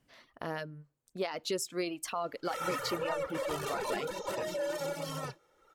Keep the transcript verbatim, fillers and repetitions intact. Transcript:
Um, yeah, just really target, like reaching young people in the right way.